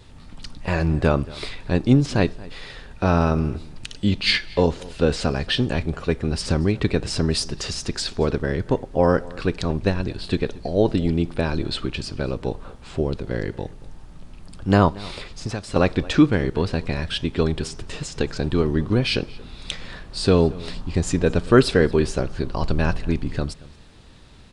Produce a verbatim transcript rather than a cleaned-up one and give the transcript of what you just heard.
and um, and inside um, each of the selection, I can click on the summary to get the summary statistics for the variable, or click on values to get all the unique values which is available for the variable. Now, since I've selected two variables, I can actually go into statistics and do a regression. So you can see that the first variable is selected automatically becomes